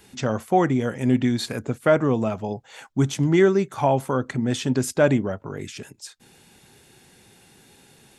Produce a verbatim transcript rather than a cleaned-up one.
H R forty are introduced at the federal level, which merely call for a commission to study reparations.